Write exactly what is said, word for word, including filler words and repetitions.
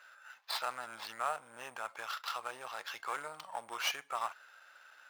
Sam Nzima naît d'un père travailleur agricole embauché par un